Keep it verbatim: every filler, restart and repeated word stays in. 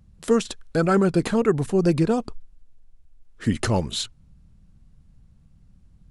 First, and I'm at the counter before they get up. He comes.